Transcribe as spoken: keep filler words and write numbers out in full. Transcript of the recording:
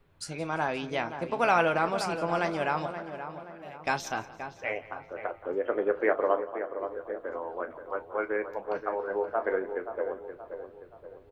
O sea, qué maravilla. Qué poco la valoramos y cómo la añoramos. Casa. Exacto, exacto. Y eso que yo fui a probar, yo fui a probar, pero bueno, vuelve con buen sabor de boca, pero dice,